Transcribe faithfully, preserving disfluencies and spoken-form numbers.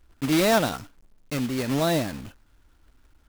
Indiana, Indian land.